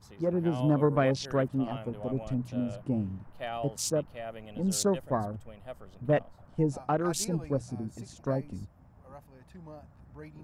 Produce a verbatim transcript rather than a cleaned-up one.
Yet it is never by a striking effort that attention is gained, except insofar that his utter simplicity is striking.